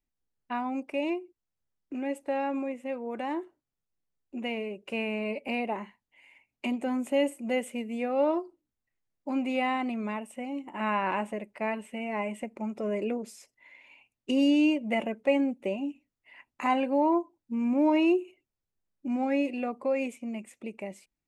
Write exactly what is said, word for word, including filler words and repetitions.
aunque no estaba muy segura de qué era. Entonces decidió un día animarse a acercarse a ese punto de luz y de repente algo muy, muy loco y sin explicación